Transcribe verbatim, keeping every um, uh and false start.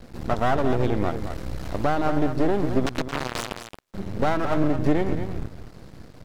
dhaqaale la heli maayo haddaan amni jirin dibadda baanu amni jirin